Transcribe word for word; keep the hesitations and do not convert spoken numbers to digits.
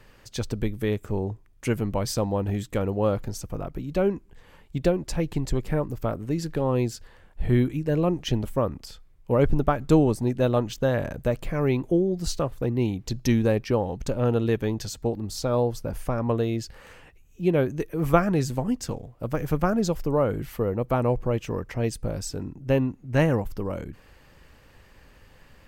It's just a big vehicle driven by someone who's going to work and stuff like that. But you don't you don't take into account the fact that these are guys who eat their lunch in the front or open the back doors and eat their lunch there. They're carrying all the stuff they need to do their job, to earn a living, to support themselves, their families. You know, the, a van is vital. If a van is off the road for a van operator or a tradesperson, then they're off the road.